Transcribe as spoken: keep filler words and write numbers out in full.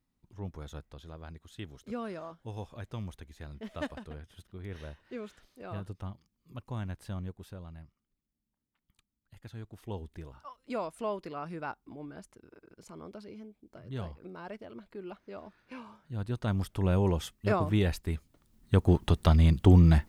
rumpuja soittoa sillä vähän niin kuin sivusta. Joo, joo. Oho, ai tommostakin siellä nyt tapahtuu. Just kuin hirveä. Just, joo. Ja tota, mä koen, että se on joku sellainen, ehkä se on joku flow-tila. Oh, joo, flow-tila on hyvä mun mielestä sanonta siihen, tai, tai määritelmä, kyllä. Joo, joo. Joo, että jotain musta tulee ulos, joku joo. viesti, joku tota, niin, tunne,